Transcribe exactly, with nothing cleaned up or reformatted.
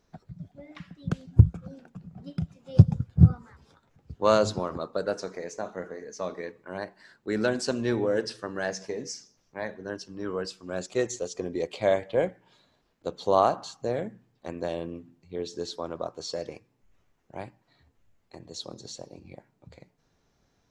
Was warm up, but that's okay. It's not perfect. It's all good. All right. We learned some new words from Raz Kids. Right. We learned some new words from Raz Kids. That's going to be a character, the plot there, and then here's this one about the setting, right? And this one's a setting here. Okay.